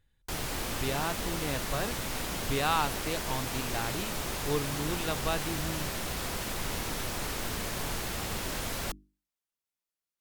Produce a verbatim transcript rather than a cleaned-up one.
ब्याह् धुनै पर ब्याह् आस्तै औंदी लाड़ी हुरनूर लब्भा दी ही।